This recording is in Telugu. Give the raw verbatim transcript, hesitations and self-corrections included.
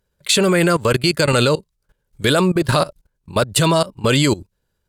విలక్షణమైన వర్గీకరణలో విలంబిథ, మధ్యమ మరియు